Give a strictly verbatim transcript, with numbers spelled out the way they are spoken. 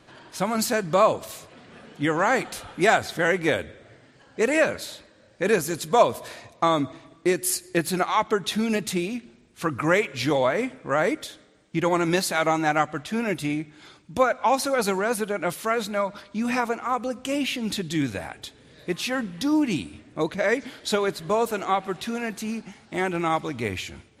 Someone said both. You're right. Yes, very good. It is. It is. It's both. Um, it's, it's an opportunity for great joy, right? You don't want to miss out on that opportunity. But also as a resident of Fresno, you have an obligation to do that. It's your duty, okay? So it's both an opportunity and an obligation.